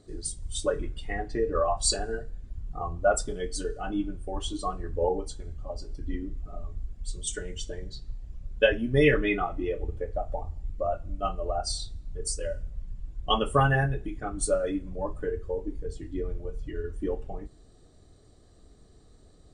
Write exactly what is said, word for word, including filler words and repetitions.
is slightly canted or off center, um, that's going to exert uneven forces on your bow. It's going to cause it to do um, some strange things that you may or may not be able to pick up on, but nonetheless, it's there. On the front end, it becomes uh, even more critical because you're dealing with your field point.